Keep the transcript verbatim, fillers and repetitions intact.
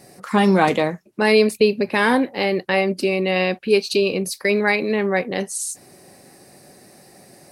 crime writer. My name is Niamh McCann and I am doing a PhD in screenwriting and rightness.